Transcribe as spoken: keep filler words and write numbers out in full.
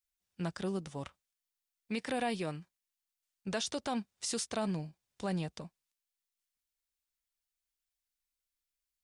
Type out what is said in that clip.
накрыло двор. Микрорайон. Да что там, всю страну, планету.